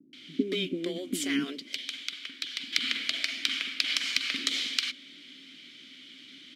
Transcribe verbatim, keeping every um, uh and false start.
Big, bold sound.